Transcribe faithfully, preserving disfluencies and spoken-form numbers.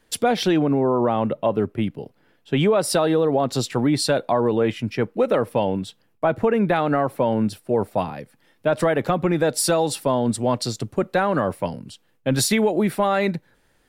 especially when we're around other people. So U S Cellular wants us to reset our relationship with our phones by putting down our phones for five. That's right, a company that sells phones wants us to put down our phones. And to see what we find,